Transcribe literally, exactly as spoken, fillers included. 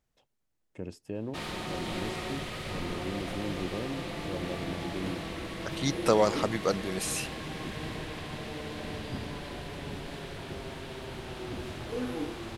كريستيانو ولا ميسي ولا زين الدين زيدان ولا رونالدينيو؟ اكيد طبعا حبيب قلبي ميسي.